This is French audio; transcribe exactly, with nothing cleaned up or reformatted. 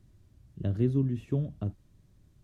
La résolution a